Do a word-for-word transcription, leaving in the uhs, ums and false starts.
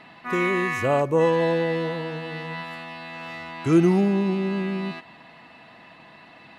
tes abords que nous